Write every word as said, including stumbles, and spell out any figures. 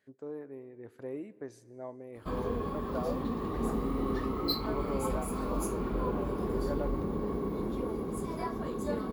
De, de, de Freddy, pues no me dejó impactado, así corroborando lo que era la